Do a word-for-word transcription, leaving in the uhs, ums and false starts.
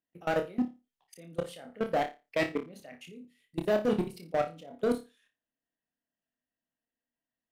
are again same those chapters that can be missed actually. These are the least important chapters.